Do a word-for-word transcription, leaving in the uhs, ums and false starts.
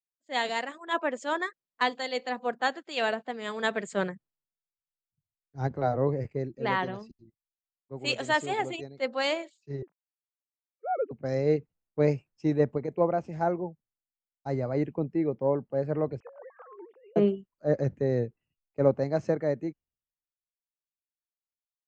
O sea, agarras una persona, al teletransportarte te llevarás también a una persona. Ah, claro, es que él, él lo tiene Claro. así. Goku Sí, lo o tiene sea, así, sí es Goku lo así, tiene. te puedes, Sí, tú puedes, pues, si después que tú abraces algo, allá va a ir contigo, todo puede ser lo que sea, sí. eh, este, que lo tengas cerca de ti.